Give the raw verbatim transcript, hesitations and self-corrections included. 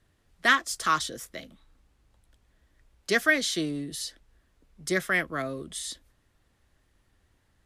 That's Tasha's thing. Different shoes, different roads.